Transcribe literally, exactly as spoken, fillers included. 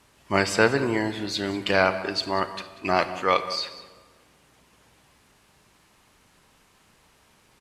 My seven years resume gap is marked not drugs.